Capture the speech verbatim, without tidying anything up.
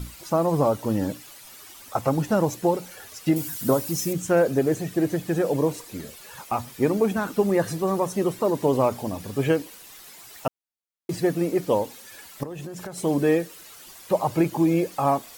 psáno v zákoně a tam už ten rozpor s tím dva tisíce devět set čtyřicet čtyři je obrovský. A jenom možná k tomu, jak se to tam vlastně dostalo do toho zákona, protože vysvětlí i to, proč dneska soudy to aplikují a